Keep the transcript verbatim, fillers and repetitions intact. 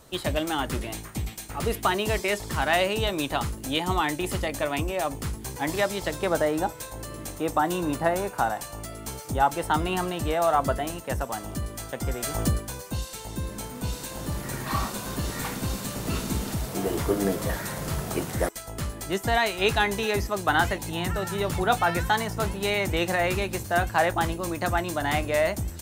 की शक्ल में आ चुके हैं। अब इस पानी का टेस्ट खारा है या मीठा, ये हम आंटी से चेक करवाएंगे। अब आंटी आप ये चख के बताइएगा कि पानी मीठा है या खारा है। ये आपके सामने ही हमने किया है और आप बताएंगे कैसा पानी है, चख के देखिए। बिल्कुल मीठा एकदम। जिस तरह एक आंटी इस वक्त बना सकती हैं, तो जो पूरा पाकिस्तान इस वक्त ये देख रहा है कि किस तरह खारे पानी को मीठा पानी बनाया गया है।